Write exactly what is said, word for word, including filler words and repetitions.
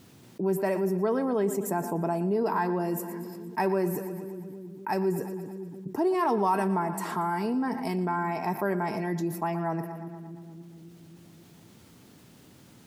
was that it was really, really successful, but I knew I was, I was, I was putting out a lot of my time and my effort and my energy flying around the